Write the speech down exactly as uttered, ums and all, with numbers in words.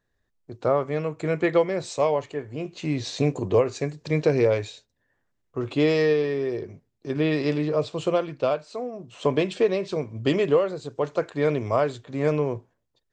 Eu tava vendo, querendo pegar o mensal, acho que é vinte e cinco dólares, cento e trinta reais. Porque ele, ele, as funcionalidades são, são bem diferentes, são bem melhores, né? Você pode estar criando imagens, criando.